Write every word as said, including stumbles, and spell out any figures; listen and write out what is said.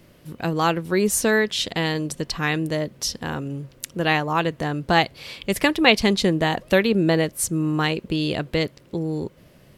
a lot of research and the time that um, that I allotted them. But it's come to my attention that thirty minutes might be a bit l-